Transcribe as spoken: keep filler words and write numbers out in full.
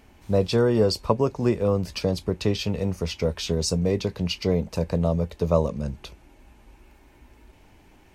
Nigeria's publicly owned transportation infrastructure is a major constraint to economic development.